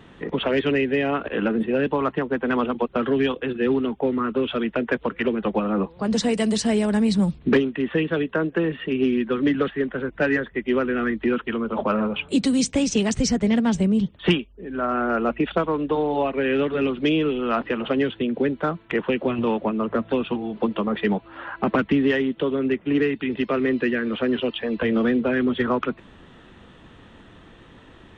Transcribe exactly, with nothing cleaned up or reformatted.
Os hagáis una idea, la densidad de población que tenemos en Portalrubio es de uno coma dos habitantes por kilómetro cuadrado. ¿Cuántos habitantes hay ahora mismo? veintiséis habitantes y dos mil doscientas hectáreas que equivalen a veintidós kilómetros cuadrados. ¿Y tuvisteis, llegasteis a tener más de mil? Sí, la, la cifra rondó alrededor de los mil hacia los años cincuenta, que fue cuando, cuando alcanzó su punto máximo. A partir de ahí todo en declive y principalmente ya en los años ochenta y noventa hemos llegado prácticamente